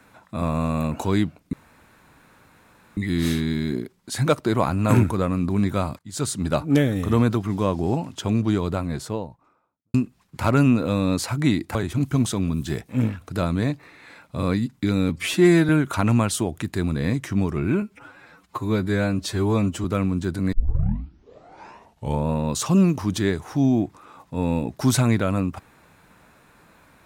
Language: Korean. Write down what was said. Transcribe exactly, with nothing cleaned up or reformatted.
어, 거의 그 생각대로 안 나올 음. 거라는 논의가 있었습니다. 네. 그럼에도 불구하고 정부 여당에서 다른 어, 사기의 형평성 문제, 음. 그다음에 어, 이, 어, 피해를 가늠할 수 없기 때문에 규모를 그거에 대한 재원 조달 문제 등의 어, 선구제 후 어, 구상이라는